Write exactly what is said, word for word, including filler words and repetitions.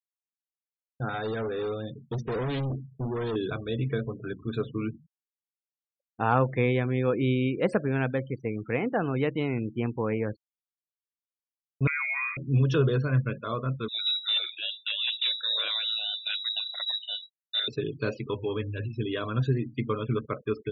Ah, ya veo. Este, hoy jugó el América contra el Cruz Azul. Ah, ok, amigo. ¿Y esa primera vez que se enfrentan o ya tienen tiempo ellos? Muchas veces han enfrentado tanto es el clásico joven, así se le llama. No sé si, si conoces los partidos que